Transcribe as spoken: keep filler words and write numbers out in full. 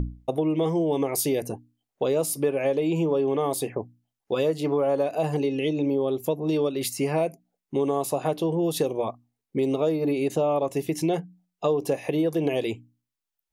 ظلمه ومعصيته ويصبر عليه ويناصحه، ويجب على أهل العلم والفضل والاجتهاد مناصحته سرا من غير إثارة فتنة أو تحريض عليه.